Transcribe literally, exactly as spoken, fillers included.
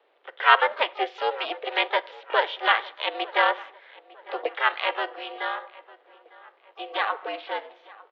The carbon tax will soon be implemented to spurge large emitters to become ever greener in their operations.